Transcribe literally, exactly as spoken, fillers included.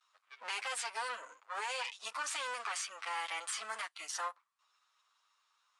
내가 지금 왜 이곳에 있는 것인가 란 질문 앞에서